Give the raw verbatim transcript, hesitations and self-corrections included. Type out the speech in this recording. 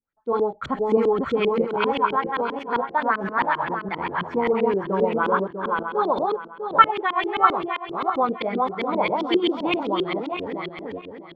動画を活用している方々の方々そういう動画を海外のコンテンツでも聞いてもらえる。